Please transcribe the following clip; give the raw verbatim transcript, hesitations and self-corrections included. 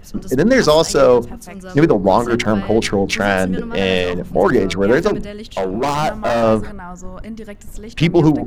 And then there's also maybe the longer term cultural trend in mortgage where there's a, a lot of people who